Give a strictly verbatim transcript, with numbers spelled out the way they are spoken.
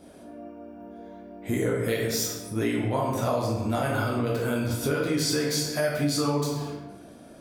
Here is the one thousand nine hundred thirty-sixth episode